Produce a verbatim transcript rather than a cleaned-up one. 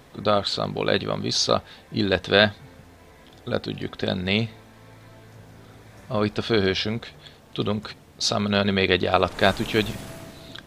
Dark Sunból egy van vissza, illetve le tudjuk tenni, ahogy itt a főhősünk, tudunk summonölni még egy állatkát, úgyhogy